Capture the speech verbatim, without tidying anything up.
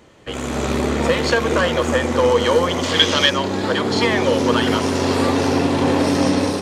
戦車部隊の戦闘を容易にするための火力支援を行います。